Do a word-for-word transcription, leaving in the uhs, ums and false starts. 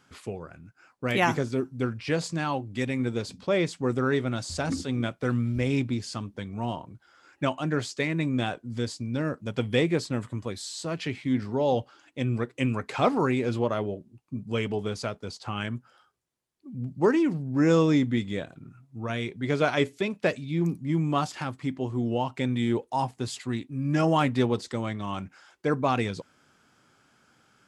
foreign, right? Yeah. Because they're they're just now getting to this place where they're even assessing that there may be something wrong. Now, understanding that this nerve, that the vagus nerve can play such a huge role in re- in recovery is what I will label this at this time. Where do you really begin, right? Because I, I think that you you must have people who walk into you off the street, no idea what's going on. Their body is